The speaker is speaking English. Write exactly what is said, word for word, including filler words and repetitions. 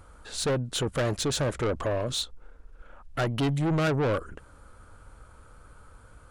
said Sir Francis after a pause. "I give you my word."